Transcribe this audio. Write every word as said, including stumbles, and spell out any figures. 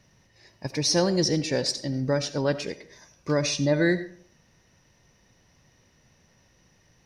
After selling his interest in Brush Electric, Brush never